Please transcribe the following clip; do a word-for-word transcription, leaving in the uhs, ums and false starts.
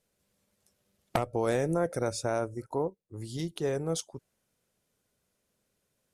Από ένα κρασάδικο βγήκε ένα σκουπίδι